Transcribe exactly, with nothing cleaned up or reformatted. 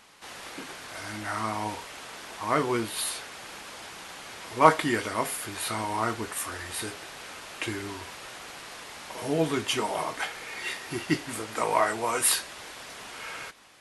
And how I was lucky enough, is how I would phrase it, to hold a job, even though I was